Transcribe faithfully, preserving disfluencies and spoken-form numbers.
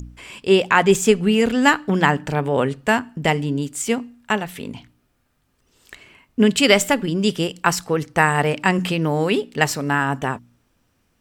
e ad eseguirla un'altra volta dall'inizio alla fine. Non ci resta quindi che ascoltare anche noi la sonata